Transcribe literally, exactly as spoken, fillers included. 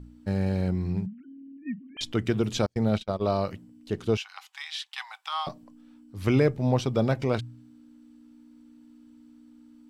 ε, στο κέντρο της Αθήνας, αλλά και εκτός αυτής, και μετά βλέπουμε ως αντανάκλαση